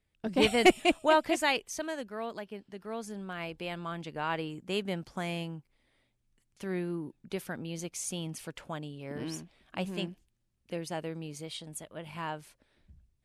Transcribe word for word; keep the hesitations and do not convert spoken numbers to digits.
Okay. Given, well, because I some of the girl like the girls in my band Mangiagati, they've been playing through different music scenes for twenty years. Mm-hmm. I think there's other musicians that would have